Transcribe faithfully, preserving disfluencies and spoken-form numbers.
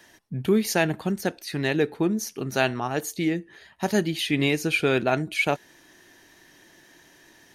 Durch seine konzeptionelle Kunst und seinen Malstil hat er die chinesische Landschaft